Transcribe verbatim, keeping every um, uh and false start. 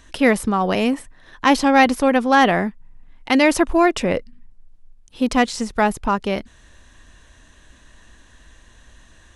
Here, Smallways, I shall write a sort of letter. And there's her portrait. He touched his breast pocket.